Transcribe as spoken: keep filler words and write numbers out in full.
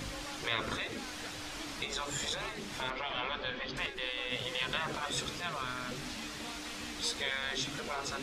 Mais après, ils ont fusionné. Enfin, genre en mode Vegeta, il est, il est réapparu sur Terre. Euh, parce que j'ai préparé ça.